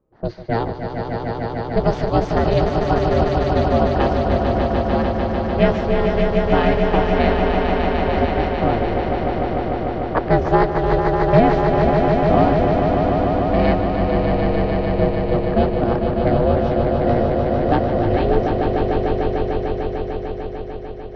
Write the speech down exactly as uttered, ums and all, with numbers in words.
social, que você gostaria de fazer no colocado no repertório, e assim ele vai fazendo no repertório. Apesar de esse repertório é eu canto até hoje, da